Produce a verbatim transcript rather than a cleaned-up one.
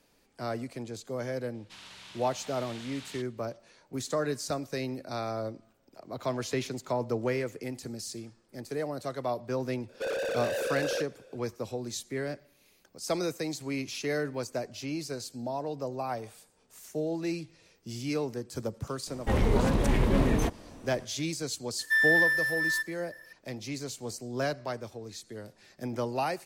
Uh, you can just go ahead and watch that on YouTube. But we started something, uh, a conversation called The Way of Intimacy. And today I want to talk about building uh, friendship with the Holy Spirit. Some of the things we shared was that Jesus modeled a life fully yielded to the person of the Holy Spirit. That Jesus was full of the Holy Spirit and Jesus was led by the Holy Spirit. And the life